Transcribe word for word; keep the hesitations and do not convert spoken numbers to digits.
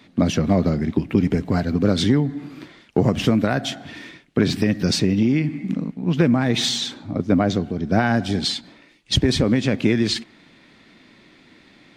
Nacional da Agricultura e Pecuária do Brasil, o Robson Andrade, presidente da C N I, os demais, as demais autoridades, especialmente aqueles